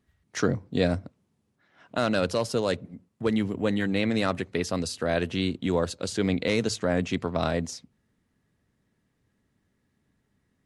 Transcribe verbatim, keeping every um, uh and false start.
True. Yeah. I don't know. It's also like when you when you're naming the object based on the strategy, you are assuming A, the strategy provides